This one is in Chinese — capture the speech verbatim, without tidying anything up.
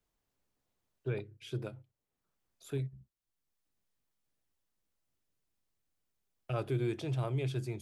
对，是的，所以啊，对对对，正常的面试进